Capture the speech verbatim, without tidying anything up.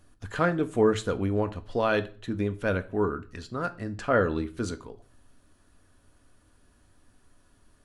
The kind of force that we want applied to the emphatic word is not entirely physical.